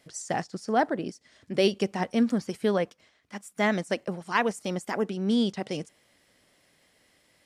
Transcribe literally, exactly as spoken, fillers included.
obsessed with celebrities. They get that influence. They feel like that's them. It's like, well, if I was famous, that would be me type thing. It's